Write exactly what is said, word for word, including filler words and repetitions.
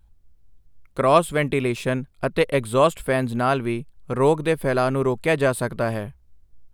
Cross ventilation ਅਤੇ exhaust fans ਨਾਲ ਵੀ ਰੋਗ ਦੇ ਫੈਲਾਅ ਨੂੰ ਰੋਕਿਆ ਜਾ ਸਕਦਾ ਹੈ।